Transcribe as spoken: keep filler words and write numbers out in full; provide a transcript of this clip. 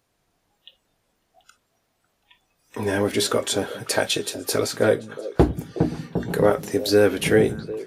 Now we've just got to attach it to the telescope, go out to the observatory